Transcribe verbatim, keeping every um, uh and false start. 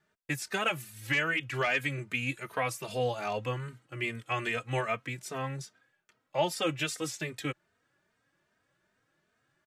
It's got a very driving beat across the whole album. I mean, on the more upbeat songs. Also, just listening to it.